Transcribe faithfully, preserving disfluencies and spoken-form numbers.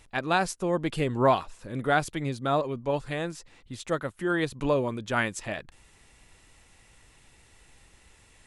At last Thor became wroth, and grasping his mallet with both hands, he struck a furious blow on the giant's head.